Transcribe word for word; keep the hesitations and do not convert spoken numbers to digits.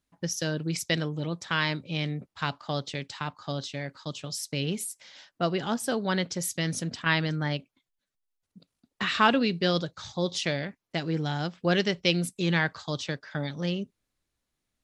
episode, we spend a little time in pop culture, top culture, cultural space, but we also wanted to spend some time in like, how do we build a culture that we love? What are the things in our culture currently